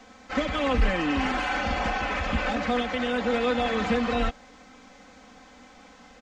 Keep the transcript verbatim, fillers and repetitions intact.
Copa del Rei. Alça una pinya de jugadors al centre de